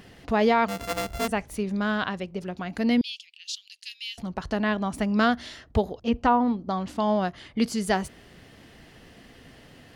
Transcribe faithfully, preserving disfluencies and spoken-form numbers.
employeurs, on travaille activement avec développement économique, avec la Chambre de commerce, nos partenaires d'enseignement, pour étendre, dans le fond, euh, l'utilisation